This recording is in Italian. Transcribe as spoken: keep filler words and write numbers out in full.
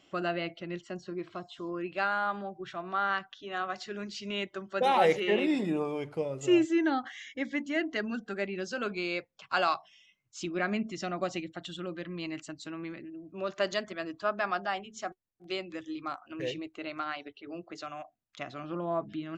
po' da vecchia, nel senso che faccio ricamo, cucio a macchina, faccio l'uncinetto, un po' di Dai, è cose. carino come Sì, cosa. sì, no, effettivamente è molto carino, solo che, allora, sicuramente sono cose che faccio solo per me, nel senso, non mi, molta gente mi ha detto, vabbè, ma dai, inizia a venderli, ma non mi ci Ok. metterei mai, perché comunque sono, cioè, sono solo hobby, non,